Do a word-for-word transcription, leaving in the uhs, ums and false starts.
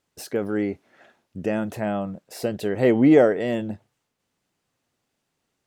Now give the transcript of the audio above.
Discovery Downtown Center. Hey, we are in